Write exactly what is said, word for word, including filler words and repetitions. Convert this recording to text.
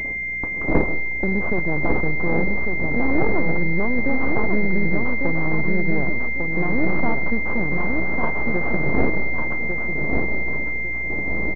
Olusegun Obasanjo one of the longest serving leaders for Nigeria. Now he started the president.